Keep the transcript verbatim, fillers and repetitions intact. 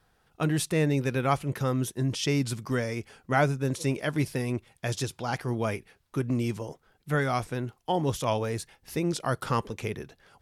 understanding that it often comes in shades of gray rather than seeing everything as just black or white, good and evil. Very often, almost always, things are complicated.